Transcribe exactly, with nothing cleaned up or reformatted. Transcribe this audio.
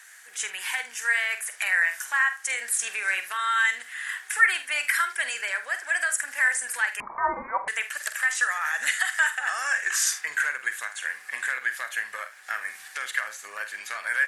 Jimi Hendrix, Eric Clapton, Stevie Ray Vaughan. Pretty big company there. What what are those comparisons like? Did they put the pressure on? uh, it's incredibly flattering. Incredibly flattering, but, I mean, those guys are the legends, aren't they? they